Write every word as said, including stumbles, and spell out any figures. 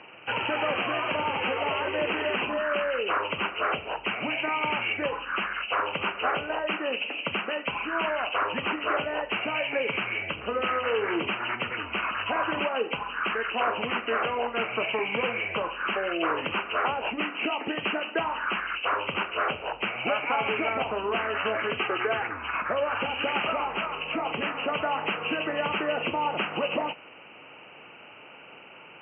Because we've been known as the ferocious boys. As we jump into that, that's how we learn to rise up into that. Jump into that, Jimmy, I'm the man. We're